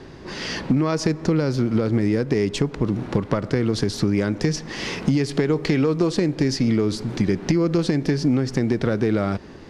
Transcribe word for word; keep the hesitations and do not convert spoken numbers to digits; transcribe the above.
No acepto las, las medidas de hecho por, por parte de los estudiantes y espero que los docentes y los directivos docentes no estén detrás de la